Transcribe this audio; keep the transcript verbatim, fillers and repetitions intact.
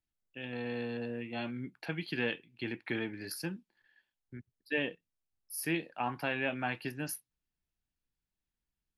Eee, yani, tabii ki de gelip görebilirsin. Müzesi Antalya merkezine